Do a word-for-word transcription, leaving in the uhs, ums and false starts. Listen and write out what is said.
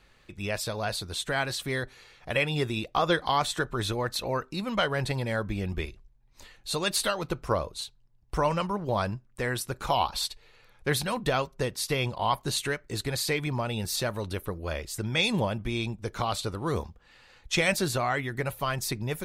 the S L S or the Stratosphere, at any of the other off-strip resorts, or even by renting an Airbnb. So let's start with the pros. Pro number one, there's the cost. There's no doubt that staying off the Strip is going to save you money in several different ways, the main one being the cost of the room. Chances are you're going to find significant